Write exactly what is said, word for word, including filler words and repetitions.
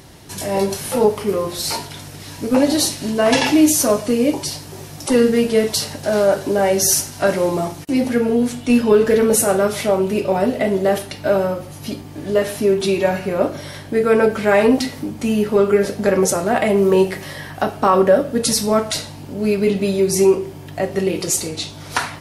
and four cloves. We're going to just lightly saute it till we get a nice aroma. We've removed the whole garam masala from the oil and left a left few jeera here. We're going to grind the whole garam masala and make a powder, which is what we will be using at the later stage.